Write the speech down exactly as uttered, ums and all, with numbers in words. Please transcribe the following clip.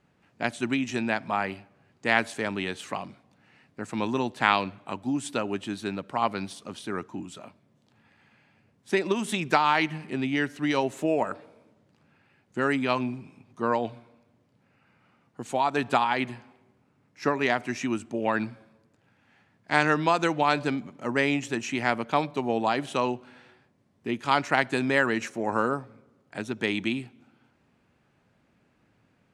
That's the region that my dad's family is from. They're from a little town, Augusta, which is in the province of Syracuse. Saint Lucy died in the year three oh four. Very young girl. Her father died shortly after she was born, and her mother wanted to arrange that she have a comfortable life, so they contracted marriage for her as a baby.